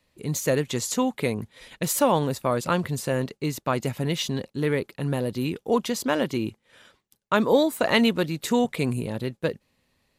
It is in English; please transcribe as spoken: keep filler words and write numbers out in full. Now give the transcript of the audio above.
instead of just talking. A song, as far as I'm concerned, is by definition lyric and melody, or just melody. I'm all for anybody talking, he added, but